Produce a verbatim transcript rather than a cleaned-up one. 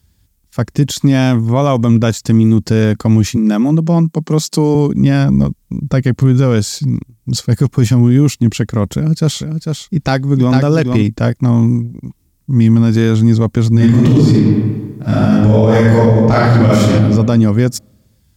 faktycznie wolałbym dać te minuty komuś innemu, no bo on po prostu nie, no tak jak powiedziałeś, swojego poziomu już nie przekroczy, chociaż, chociaż i tak wygląda I tak lepiej, wygląda. tak? No, miejmy nadzieję, że nie złapie żadnej kontuzji, bo jako taki właśnie zadaniowiec